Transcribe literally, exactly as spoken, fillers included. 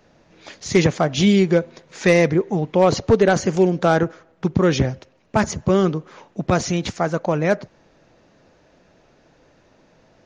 seja fadiga, febre ou tosse, poderá ser voluntário do projeto. Participando, o paciente faz a coleta